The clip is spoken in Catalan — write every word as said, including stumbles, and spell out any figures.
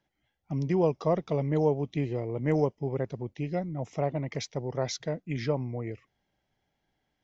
Em diu el cor que la meua botiga, la meua pobreta botiga, naufraga en aquesta borrasca i jo em muir.